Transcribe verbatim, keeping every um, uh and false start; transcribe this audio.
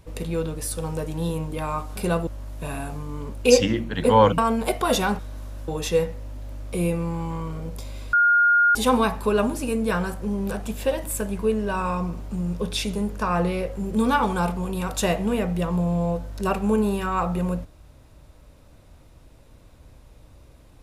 il periodo che sono andati in India, che lavoro. ehm, e, Sì, ricordo. e, e poi c'è anche la voce. Ehm, Diciamo, ecco, la musica indiana, mh, a differenza di quella mh, occidentale, mh, non ha un'armonia, cioè noi abbiamo l'armonia, abbiamo